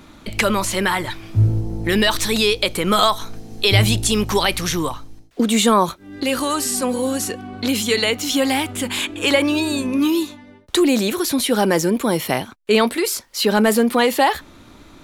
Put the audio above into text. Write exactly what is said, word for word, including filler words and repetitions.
Commençait mal. Le meurtrier était mort et la victime courait toujours. Ou du genre, les roses sont roses, les violettes violettes et la nuit nuit. Tous les livres sont sur amazon point f r. Et en plus, sur amazon point f r,